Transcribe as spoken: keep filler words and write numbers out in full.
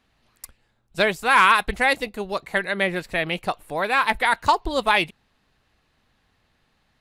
There's that. I've been trying to think of what countermeasures can I make up for that. I've got a couple of ideas.